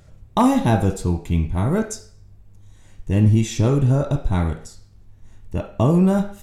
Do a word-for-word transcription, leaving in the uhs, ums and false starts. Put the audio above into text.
I have a talking parrot." Then he showed her a parrot. The owner